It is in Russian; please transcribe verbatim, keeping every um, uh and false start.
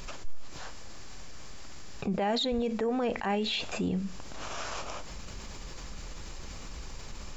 Даже не думай айч ди.